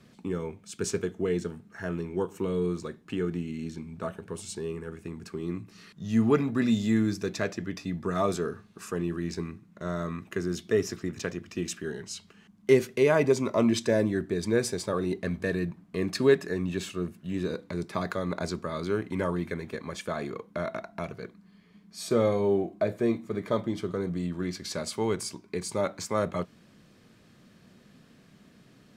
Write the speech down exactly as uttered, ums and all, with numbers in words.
you know, specific ways of handling workflows like P O Ds and document processing and everything in between. You wouldn't really use the ChatGPT browser for any reason um, because it's basically the ChatGPT experience. If A I doesn't understand your business, it's not really embedded into it, and you just sort of use it as a tack-on as a browser, you're not really going to get much value uh, out of it. So I think for the companies who are going to be really successful, it's it's not it's not about